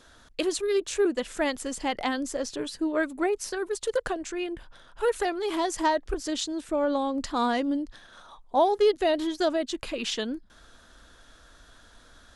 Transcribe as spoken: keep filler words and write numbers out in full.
It is really true that Frances had ancestors who were of great service to the country, and her family has had positions for a long time, and all the advantages of education.